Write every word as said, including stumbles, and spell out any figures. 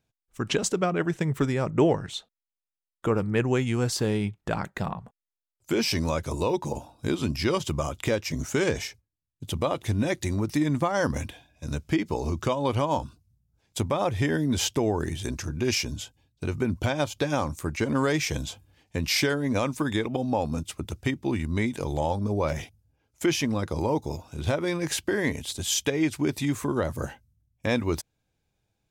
For just about everything for the outdoors, go to midway U S A dot com. Fishing like a local isn't just about catching fish. It's about connecting with the environment and the people who call it home. It's about hearing the stories and traditions that have been passed down for generations and sharing unforgettable moments with the people you meet along the way. Fishing like a local is having an experience that stays with you forever. And with